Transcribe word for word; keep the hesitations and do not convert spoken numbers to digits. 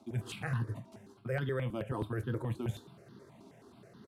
with Chad. They had to get rid of uh, Charles first, and of course there's